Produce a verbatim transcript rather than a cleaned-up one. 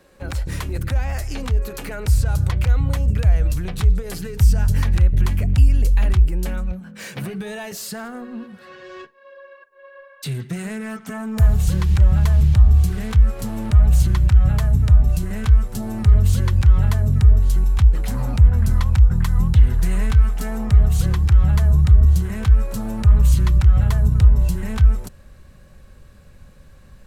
Нет края и нету конца, пока мы играем в людей без лица. Реплика или оригинал, выбирай сам. Теперь это навсегда, теперь это навсегда, теперь это навсегда. Теперь это навсегда, теперь это навсегда.